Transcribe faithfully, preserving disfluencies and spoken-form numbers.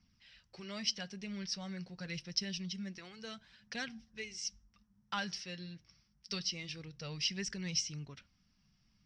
cunoști atât de mulți oameni cu care ești pe aceeași lungime de undă, clar vezi altfel tot ce e în jurul tău și vezi că nu ești singur.